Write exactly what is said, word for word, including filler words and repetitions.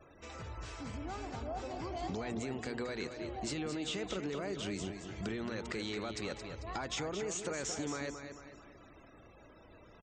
Блондинка говорит: зеленый чай продлевает жизнь. Брюнетка ей в ответ: а черный стресс снимает.